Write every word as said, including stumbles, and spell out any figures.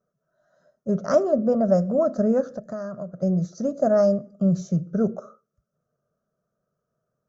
Uteinlik binne wy goed terjochte kaam op it yndustryterrein yn Súdbroek.